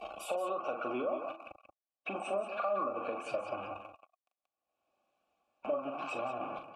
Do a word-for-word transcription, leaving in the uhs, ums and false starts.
solda takılıyor. Pink Floyd kalmadı pek zaten. O bitti yani.